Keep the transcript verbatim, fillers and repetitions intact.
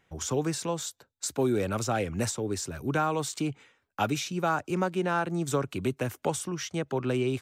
souvislost, spojuje navzájem nesouvislé události a vyšívá imaginární vzorky bitev poslušně podle jejich